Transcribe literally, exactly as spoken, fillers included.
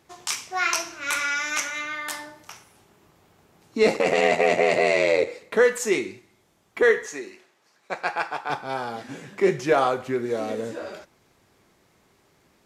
Yay! Curtsy! Curtsy! Good job, Juliana.